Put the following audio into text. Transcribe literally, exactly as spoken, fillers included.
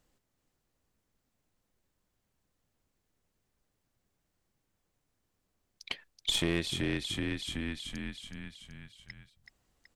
Sí, sí, sí, sí, sí, sí, sí, sí.